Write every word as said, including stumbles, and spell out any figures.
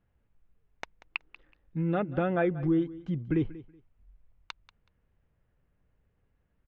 Nnadanga eboie tible.